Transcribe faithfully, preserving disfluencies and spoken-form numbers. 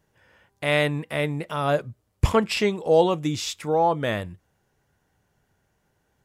and and uh, punching all of these straw men